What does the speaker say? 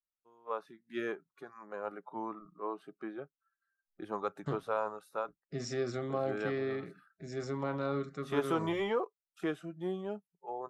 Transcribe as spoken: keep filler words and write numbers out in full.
así bien, que no me vale cool, lo cepilla. Y son gaticos sanos, tal. Y si es un Pues yo man diría, pues, que, y si es un man adulto, si es un pero niño, si es un niño o